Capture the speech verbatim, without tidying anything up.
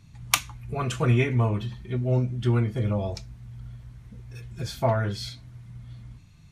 one twenty-eight mode, it won't do anything at all as far as